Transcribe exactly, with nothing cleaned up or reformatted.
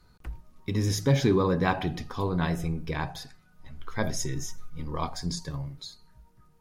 It is especially well adapted to colonizing gaps and crevices in rocks and stones.